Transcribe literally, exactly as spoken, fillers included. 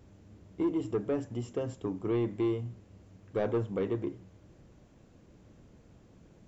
It is the best distance to Gray Bay Gardens by the Bay.